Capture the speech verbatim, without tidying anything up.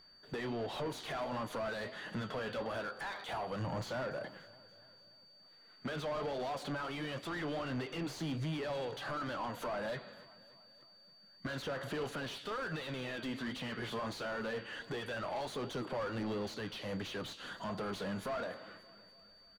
They will host Calvin on Friday and then play a doubleheader at Calvin on Saturday. Men's volleyball lost to Mount Union three to one in the M C V L tournament on Friday. Men's track and field finished third in the Indiana D three Championships on Saturday. They then also took part in the Little State Championships on Thursday and Friday.